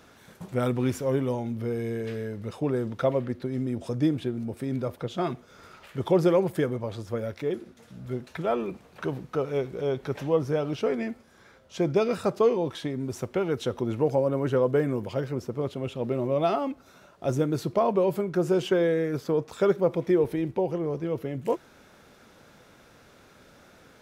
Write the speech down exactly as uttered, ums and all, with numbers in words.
ועל בריס אוילום וכו', וכמה ביטויים מיוחדים שמופיעים דווקא שם. וכל זה לא מופיע בפרשת ויקל, וכלל כתבו על זה הראשונים, שדרך התוירו, כשהיא מספרת שהקדוש ברוך הוא אמר למשה רבינו, ואחר כך היא מספרת שמשה רבינו אומר לעם, אז זה מסופר באופן כזה ש... זאת אומרת, חלק מהפרטים מופיעים פה, חלק מהפרטים מופיעים פה.